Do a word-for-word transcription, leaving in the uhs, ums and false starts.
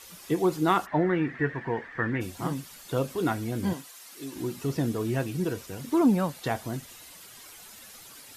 It was not only difficult for me. 음. 어? 저뿐 아니었네. 음. 조쌤도 이해하기 힘들었어요? 그럼요. Jacqueline.